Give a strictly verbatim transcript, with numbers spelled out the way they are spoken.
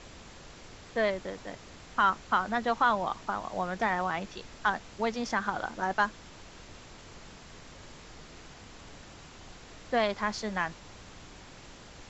对对对，好好，那就换我换我，我们再来玩一题啊！我已经想好了，来吧。对，他是男